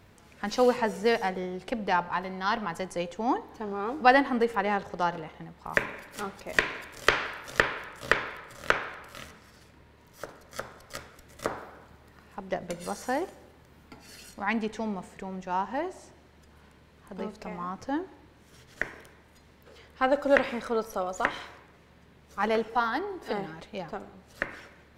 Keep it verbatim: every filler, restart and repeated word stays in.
هنشوح الكبده على النار مع زيت زيتون. تمام. وبعدين هنضيف عليها الخضار اللي احنا نبغاه. اوكي. هبدأ بالبصل، وعندي توم مفروم جاهز. هضيف أوكي. طماطم. هذا كله رح ينخلط سوا صح؟ على البان في النار. ايه. تمام.